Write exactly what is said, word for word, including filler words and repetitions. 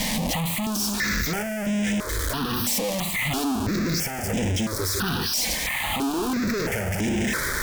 Jesus Christ.